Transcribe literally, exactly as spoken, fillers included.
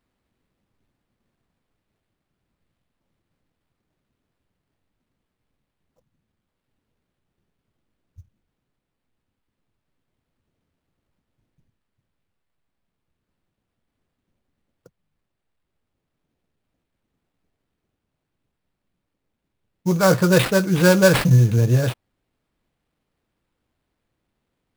Burada arkadaşlar üzerler sinirliler ya.